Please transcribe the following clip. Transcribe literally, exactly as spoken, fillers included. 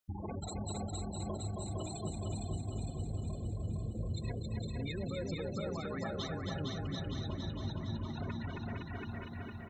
Inverse thermal reaction.